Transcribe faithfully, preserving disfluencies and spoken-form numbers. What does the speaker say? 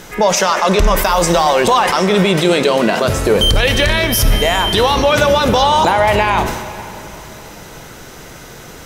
Well, shot. I'll give him a thousand dollars. But I'm gonna be doing donut. Let's do it. Ready, James? Yeah. Do you want more than one ball? Not right now.